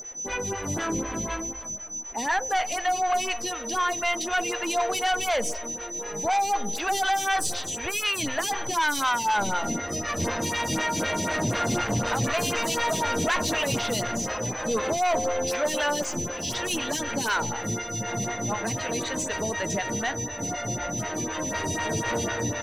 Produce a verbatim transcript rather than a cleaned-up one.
And the innovative dimension of your winner is Bob Jewelers Sri Lanka. Amazing congratulations to Bob Jewelers Sri Lanka. Congratulations to both the gentlemen.